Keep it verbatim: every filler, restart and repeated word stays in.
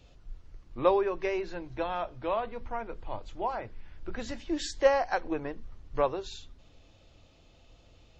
Lower your gaze and guard, guard your private parts. Why? Because if you stare at women, brothers,